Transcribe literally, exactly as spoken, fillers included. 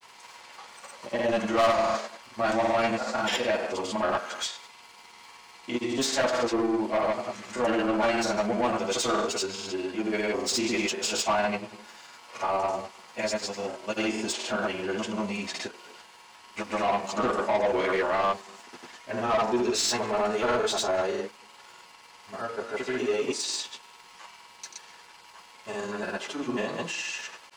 and then draw my line at those markers. You just have to uh, draw your lines on one of the surfaces. You'll be able to see it just fine. Uh, as the lathe is turning, there's no need to draw a curve all the way around. And then I'll do the same on the other side. Mark a three eighths and a two inch.